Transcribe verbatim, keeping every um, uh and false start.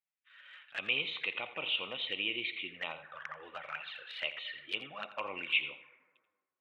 A més, que cap persona seria discriminada per raó de raça, sexe, llengua o religió.